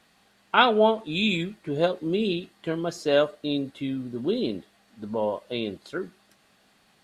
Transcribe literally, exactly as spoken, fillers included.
"I want you to help me turn myself into the wind," the boy answered.